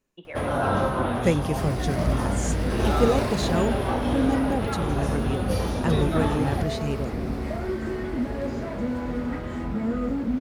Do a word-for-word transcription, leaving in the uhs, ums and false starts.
Here. Thank you for joining us. If you like the show, remember to leave a review. I would really appreciate it.